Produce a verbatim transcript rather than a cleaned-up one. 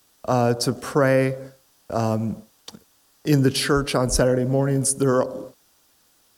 uh, to pray um, in the church on Saturday mornings. There are